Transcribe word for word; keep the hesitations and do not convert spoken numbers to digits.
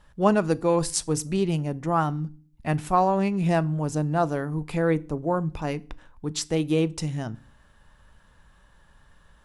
One of the ghosts was beating a drum, and following him was another who carried the worm pipe which they gave to him.